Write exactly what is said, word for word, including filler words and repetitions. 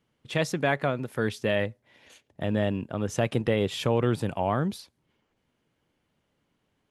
chest and back on the first day, and then on the second day it's shoulders and arms.